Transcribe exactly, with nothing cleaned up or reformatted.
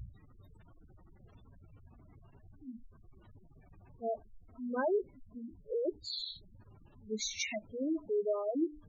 So my P H was checking, hold on.